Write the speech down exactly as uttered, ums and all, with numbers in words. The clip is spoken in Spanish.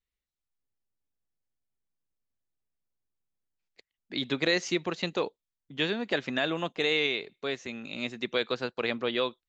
¿Y tú crees cien por ciento? Yo siento que al final uno cree pues en, en ese tipo de cosas. Por ejemplo, yo